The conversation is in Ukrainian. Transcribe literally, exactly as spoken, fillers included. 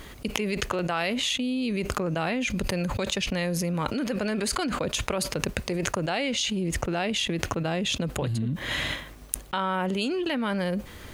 І ти відкладаєш її, відкладаєш, бо ти не хочеш нею займатися. Ну, типу, не обов'язково не хочеш, просто типу, ти відкладаєш її, відкладаєш, відкладаєш на потім. Mm-hmm. А лінь для мене